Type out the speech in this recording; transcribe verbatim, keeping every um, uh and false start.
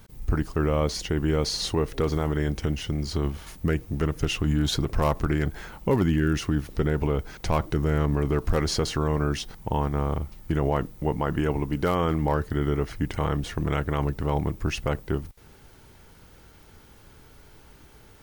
pretty clear to us. J B S Swift doesn't have any intentions of making beneficial use of the property, and over the years we've been able to talk to them or their predecessor owners on uh, you know why, what might be able to be done, marketed it a few times from an economic development perspective.